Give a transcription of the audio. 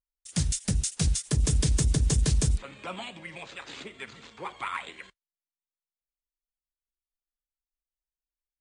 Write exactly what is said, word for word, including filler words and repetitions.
Je me demande où ils vont chercher des histoires pareilles.